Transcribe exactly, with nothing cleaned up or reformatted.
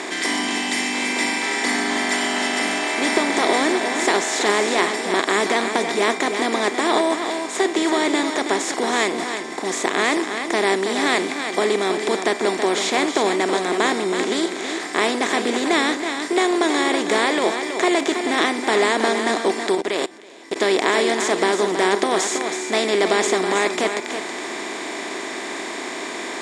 Nitong taon, sa Australia, maagang pagyakap ng mga tao sa diwa ng Kapaskuhan, kung saan karamihan o limampu't tatlong porsyento ng mga mamimili ay nakabili na ng mga regalo kalagitnaan pa lamang ng Oktubre. Ito ay ayon sa bagong datos na inilabas ang Market